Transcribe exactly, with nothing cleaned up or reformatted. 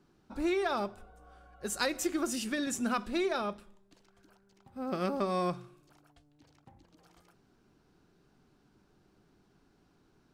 H P ab. Das Einzige, was ich will, ist ein H P ab. Oh.